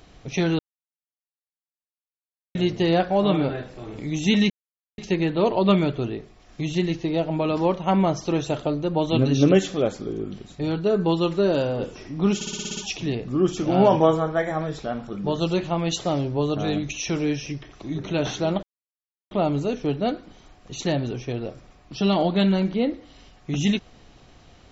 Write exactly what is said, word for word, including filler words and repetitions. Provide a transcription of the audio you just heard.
o'sha yerda ellikta yaqin odam yuz elliktaga dor odam yotadi. yuz elliktaga yaqin bola bor, hammasi stroysa qildi, bozorda ishlaydi. Nima ish qilasizlar u yerda? U yerda bozorda guruchchilik. Guruchchilik, umuman bozordagi hamma ishlarni qilamiz. Bozordagi hamma ishni qilamiz. Bozorga yuk tushirish, yuklash ishlarini qilamiz, o'sha yerdan ishlaymiz o'sha yerda. O'shalarni olgandan keyin yuz ellik